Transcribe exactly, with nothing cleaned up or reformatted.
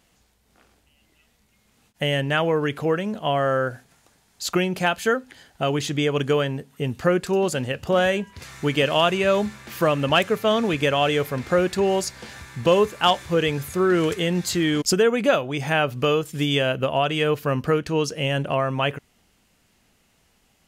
And now we're recording our screen capture. Uh, we should be able to go in, in Pro Tools and hit play. We get audio from the microphone. We get audio from Pro Tools, both outputting through into... So there we go. We have both the, uh, the audio from Pro Tools and our microphone.